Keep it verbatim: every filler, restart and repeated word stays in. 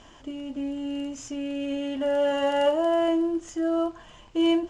di silenzio in